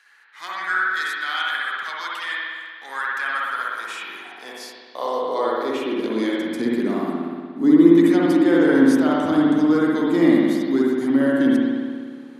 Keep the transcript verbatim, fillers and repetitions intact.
Hunger is not a Republican or a Democrat issue. It's all of our issue that we have to take it on. We need to come together and stop playing political games with Americans.